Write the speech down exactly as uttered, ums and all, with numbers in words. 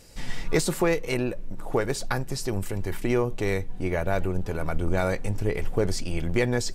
Esto fue el jueves antes de un frente frío que llegará durante la madrugada entre el jueves y el viernes.